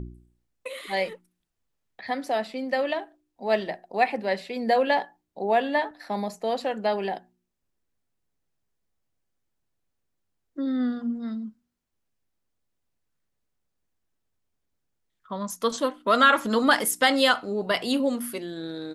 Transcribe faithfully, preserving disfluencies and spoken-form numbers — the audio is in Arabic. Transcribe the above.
طيب، خمسة وعشرين دولة ولا واحد وعشرين دولة ولا خمستاشر دولة؟ مم. خمستاشر، وانا اعرف ان هما اسبانيا وباقيهم في